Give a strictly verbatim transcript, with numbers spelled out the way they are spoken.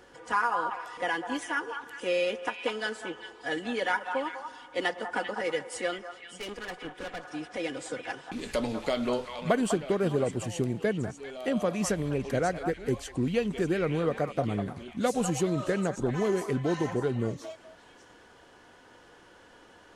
Garantizan que éstas tengan su eh, liderazgo en altos cargos de dirección dentro de la estructura partidista y en los órganos. Estamos buscando... Varios sectores de la oposición interna enfatizan en el carácter excluyente de la nueva Carta Magna. La oposición interna promueve el voto por el no.